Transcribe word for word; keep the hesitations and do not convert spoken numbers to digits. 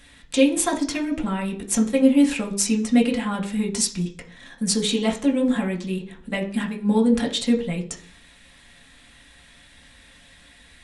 Jane started to reply, but something in her throat seemed to make it hard for her to speak, and so she left the room hurriedly without having more than touched her plate.